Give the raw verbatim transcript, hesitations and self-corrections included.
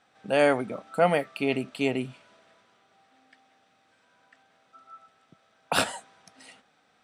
There we go. Come here, kitty, kitty.